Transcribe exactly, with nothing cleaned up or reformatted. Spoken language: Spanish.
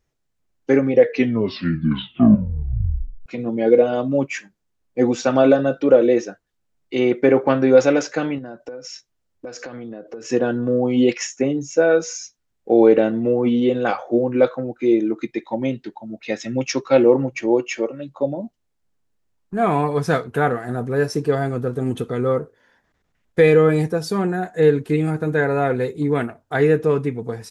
pero mira que no, que no me agrada mucho. Me gusta más la naturaleza. Eh, pero cuando ibas a las caminatas, las caminatas eran muy extensas o eran muy en la jungla, como que lo que te comento, como que hace mucho calor, mucho bochorno y cómo. No, o sea, claro, en la playa sí que vas a encontrarte mucho calor, pero en esta zona el clima es bastante agradable y bueno, hay de todo tipo, pues